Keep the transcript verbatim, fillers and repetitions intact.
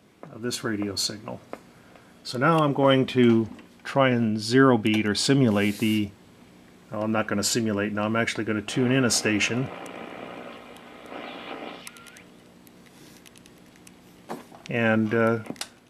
of this radio signal. So now I'm going to try and zero beat or simulate the, well, I'm not going to simulate now, I'm actually going to tune in a station. And uh,